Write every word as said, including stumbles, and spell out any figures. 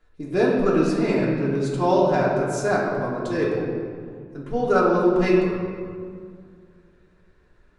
He then put his hand in his tall hat that sat upon the table, and pulled out a little paper.